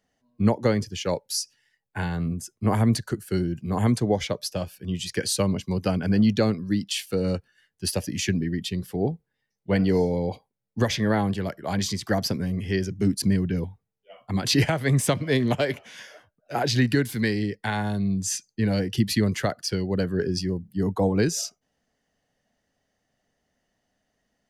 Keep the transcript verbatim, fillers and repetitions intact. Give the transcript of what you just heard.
not going to the shops and not having to cook food, not having to wash up stuff, and you just get so much more done. And then you don't reach for the stuff that you shouldn't be reaching for. When you're rushing around, you're like, I just need to grab something. Here's a Boots meal deal. Yeah. I'm actually having something like actually good for me, and you know, it keeps you on track to whatever it is your your goal is.